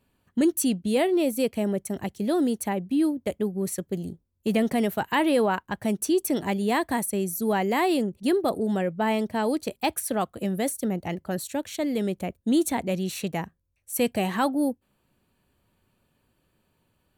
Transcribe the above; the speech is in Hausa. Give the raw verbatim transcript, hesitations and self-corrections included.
Minti biyar ne zai kai mutum a kilomita biyu da ɗigo sifili. Idan ka nufi arewa a kan titin Ali ya Kasai zuwa layin Gimba Umar bayan ka wuce X-Rock Investment and Construction Limited mita ɗari shida. Sai kai hagu